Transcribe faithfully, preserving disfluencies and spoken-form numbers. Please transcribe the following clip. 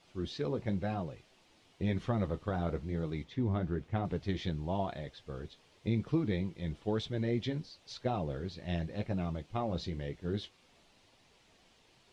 through Silicon Valley in front of a crowd of nearly two hundred competition law experts, including enforcement agents, scholars, and economic policymakers.